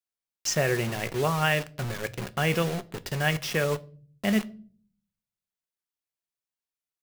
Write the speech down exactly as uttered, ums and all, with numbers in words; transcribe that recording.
Saturday Night Live, American Idol, The Tonight Show, and it